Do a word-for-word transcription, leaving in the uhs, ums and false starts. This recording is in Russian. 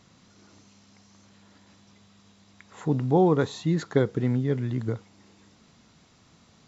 футбол российская премьер лига